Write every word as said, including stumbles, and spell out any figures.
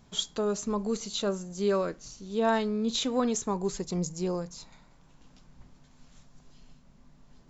Что я смогу сейчас сделать? Я ничего не смогу с этим сделать.